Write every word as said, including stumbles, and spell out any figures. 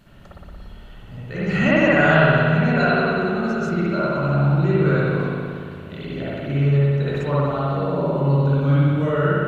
En general, en general, lo que uno necesita para un libreto, y aquí este formato donde no hay Word,